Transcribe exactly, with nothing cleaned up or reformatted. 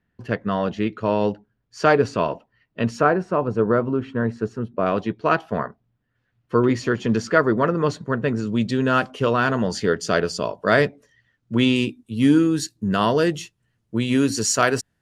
technology called Cytosolve. And Cytosolve is a revolutionary systems biology platform for research and discovery. One of the most important things is we do not kill animals here at Cytosolve, right? We use knowledge. We use the Cytosolve